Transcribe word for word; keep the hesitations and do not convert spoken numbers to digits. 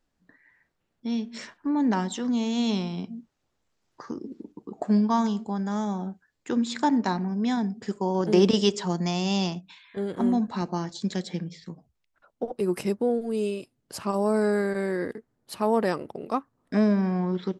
네. 한번 나중에 그 공강이거나 좀 시간 남으면 그거 응, 내리기 전에 응, 응. 한번 봐봐. 진짜 재밌어. 어, 이거 개봉이 사월, 사월에 한 건가? 어, 그래서